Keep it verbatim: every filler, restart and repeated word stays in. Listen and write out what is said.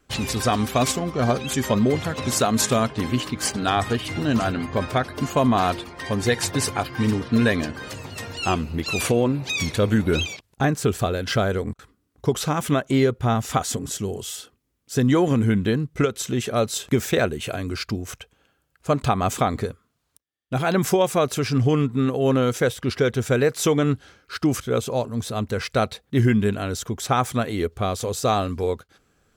In Zusammenfassung erhalten Sie von Montag bis Samstag die wichtigsten Nachrichten in einem kompakten Format von sechs bis acht Minuten Länge. Am Mikrofon Dieter Büge. Einzelfallentscheidung. Cuxhavener Ehepaar fassungslos. Seniorenhündin plötzlich als gefährlich eingestuft. Von Tamar Franke. Nach einem Vorfall zwischen Hunden ohne festgestellte Verletzungen stufte das Ordnungsamt der Stadt die Hündin eines Cuxhavener Ehepaars aus Salenburg